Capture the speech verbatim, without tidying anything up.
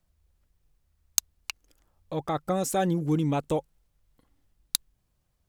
Okakang sa ni uwoni mato.